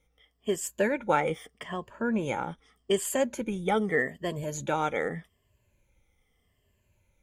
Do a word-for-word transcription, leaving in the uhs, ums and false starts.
His third wife, Calpurnia, is said to be younger than his daughter.